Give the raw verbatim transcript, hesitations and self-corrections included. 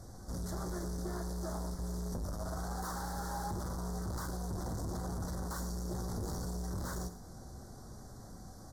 Come and get them!